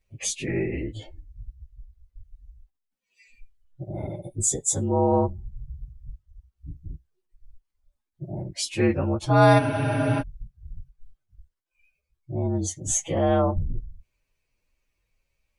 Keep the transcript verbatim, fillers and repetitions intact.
extrude, and set some more, and extrude one more time, and I'm just going to scale.